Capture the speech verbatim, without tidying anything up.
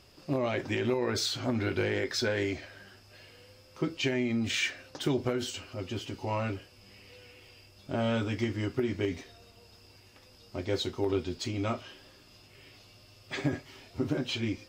Alright, the Aloris one hundred A X A quick change tool post I've just acquired. Uh, they give you a pretty big, I guess I call it a T-nut. We've actually